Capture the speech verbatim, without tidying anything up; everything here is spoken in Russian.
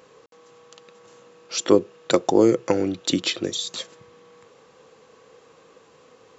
что такое аутентичность